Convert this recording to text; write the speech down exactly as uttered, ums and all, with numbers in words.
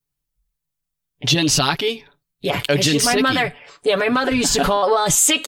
Jen Psaki? Yeah. Oh, Jen she, my Psaki. mother, yeah, my mother used to call it, well, sick,